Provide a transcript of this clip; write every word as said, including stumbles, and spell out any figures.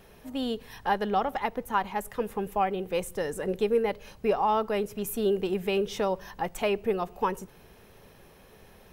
The, uh, the lot of appetite has come from foreign investors, and given that we are going to be seeing the eventual uh, tapering of quantity